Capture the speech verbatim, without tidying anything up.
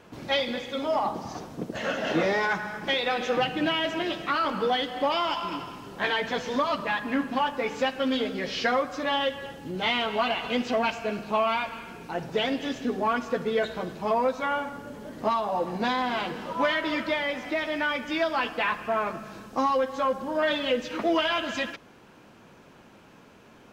Hey, Mister Moss. Yeah? Hey, don't you recognize me? I'm Blake Barton. And I just love that new part they set for me at your show today. Man, what an interesting part. A dentist who wants to be a composer? Oh, man. Where do you guys get an idea like that from? Oh, it's so brilliant. Where does it